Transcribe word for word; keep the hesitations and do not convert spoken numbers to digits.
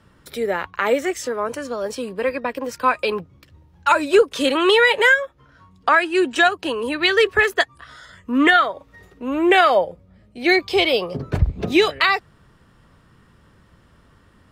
Do that. Isaac Cervantes Valencia, you better get back in this car and... Are you kidding me right now? Are you joking? He really pressed the... No. No. You're kidding. You act...